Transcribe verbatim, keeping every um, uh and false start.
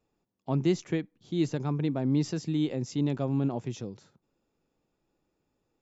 On this trip he is accompanied by Missus Lee and senior government officials